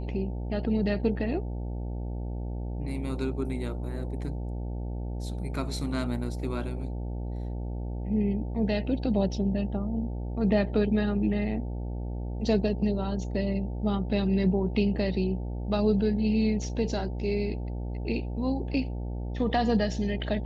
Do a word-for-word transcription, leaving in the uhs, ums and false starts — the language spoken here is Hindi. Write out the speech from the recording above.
थी। क्या तुम उदयपुर गए हो? नहीं, मैं उदयपुर नहीं जा पाया अभी तक। सु- काफी सुना है मैंने उसके बारे में। हम्म उदयपुर तो बहुत सुंदर था। उदयपुर में हमने जगत निवास गए, वहां पे हमने बोटिंग करी। बाहुबली हिल्स पे जाके ए, वो एक छोटा सा दस मिनट का